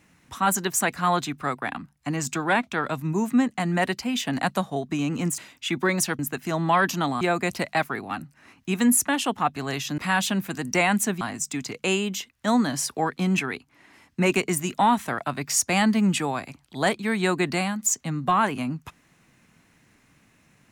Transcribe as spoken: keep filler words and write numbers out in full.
positive psychology program and is director of movement and meditation at the Whole Being Institute. She brings her that feel marginalized yoga to everyone, even special population passion for the dance of lives due to age, illness, or injury. Megha is the author of Expanding Joy, Let Your Yoga Dance, Embodying